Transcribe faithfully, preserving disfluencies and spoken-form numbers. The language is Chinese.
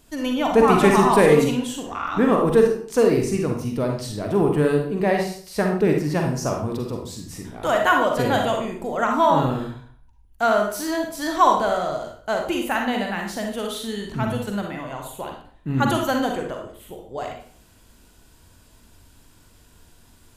你有这的确是最清楚啊。没有，我觉得这也是一种极端值啊。就我觉得应该相对之下很少人会做这种事情啊。对，但我真的就遇过，然后、嗯、呃之之后的呃第三类的男生就是他就真的没有要算，嗯、他就真的觉得无所谓。